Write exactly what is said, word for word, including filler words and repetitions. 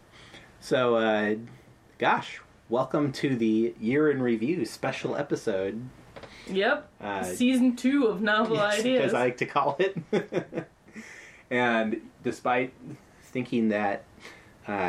So, uh, gosh, welcome to the Year in Review special episode. Yep, uh, season two of Novel yes, Ideas. As I like to call it. And despite thinking that uh,